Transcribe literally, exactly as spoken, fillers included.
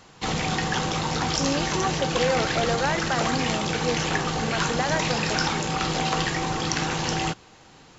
Asimismo se creó el Hogar para Niños en Riesgo Inmaculada Concepción.